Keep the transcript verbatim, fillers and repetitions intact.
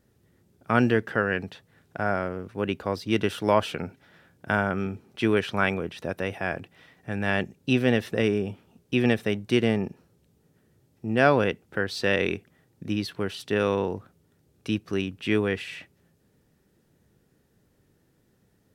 undercurrent of what he calls Yiddish Lashon, um, Jewish language that they had, and that even if they even if they didn't know it per se, these were still deeply Jewish